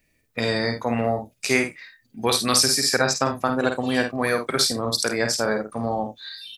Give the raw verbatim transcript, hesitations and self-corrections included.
Eh, como que vos, no sé si serás tan fan de la comida como yo, pero sí me gustaría saber cómo